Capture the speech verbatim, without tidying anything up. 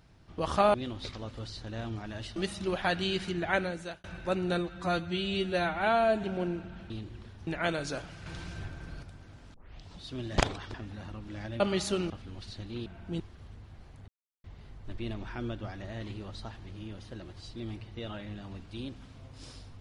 والصلاة والسلام على أشرف مثل حديث العنزة ظن القبيل عالم عنزة. بسم الله الرحمن الرحيم رب العالمين المرسلين من نبينا محمد وعلى آله وصحبه وسلم تسليما كثيرا إلى يوم الدين.